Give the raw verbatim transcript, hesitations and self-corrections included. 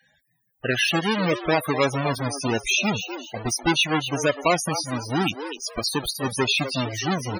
Расширение прав и возможностей общин обеспечивает безопасность людей, способствует защите их жизни